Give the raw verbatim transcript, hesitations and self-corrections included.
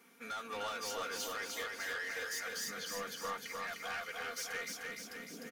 Nonetheless, let his friends get married at Simpson's North Rockingham Avenue estate.